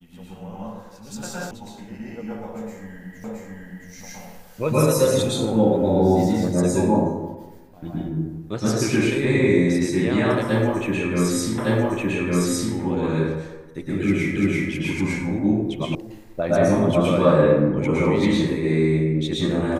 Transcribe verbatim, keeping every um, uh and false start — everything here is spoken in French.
Ouais, ça c'est souvent dans ces événements. Moi, c'est ce que je fais et c'est bien vraiment que tu fais aussi, vraiment que tu fais aussi pour dès que je je bouge beaucoup. Par exemple, tu vois, aujourd'hui j'ai j'ai